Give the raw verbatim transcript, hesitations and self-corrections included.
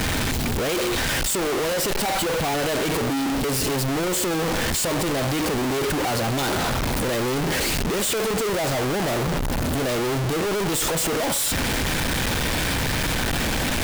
right? So when I say tap your paradigm, it could be is, is more so something that they could relate to as a man, you know what I mean? There's certain things as a woman, you know what I mean, they wouldn't discuss with us.